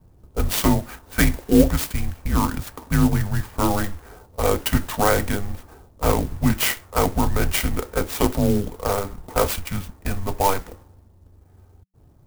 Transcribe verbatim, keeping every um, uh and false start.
And so Saint Augustine here is clearly referring uh, to dragons, uh, which uh, were mentioned at several uh, passages in the Bible.